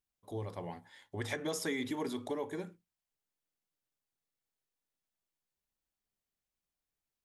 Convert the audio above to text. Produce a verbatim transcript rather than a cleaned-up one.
كوره طبعا. وبتحب اصلا يوتيوبرز الكوره وكده؟